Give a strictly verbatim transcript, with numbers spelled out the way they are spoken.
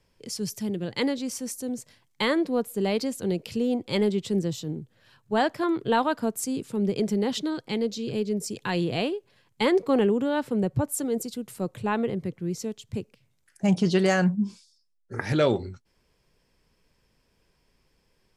sustainable energy systems, and what's the latest on a clean energy transition. Welcome Laura Cozzi from the International Energy Agency I E A and Gunnar Luderer from the Potsdam Institute for Climate Impact Research, P I C. Thank you, Julianne. Hello.